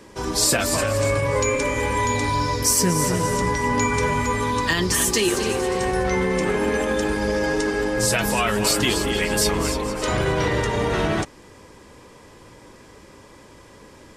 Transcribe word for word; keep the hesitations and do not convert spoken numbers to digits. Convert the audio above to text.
Sapphire, silver, and steel. Sapphire and steel have been assigned.